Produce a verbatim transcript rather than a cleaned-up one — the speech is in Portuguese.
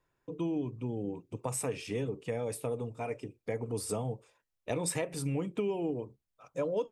do, do, do Passageiro, que é a história de um cara que pega o busão. Eram uns raps muito. É um outro